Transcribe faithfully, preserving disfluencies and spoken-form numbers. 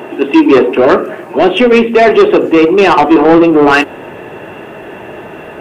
the C V S store. Once you reach there, just update me. I'll be holding the line.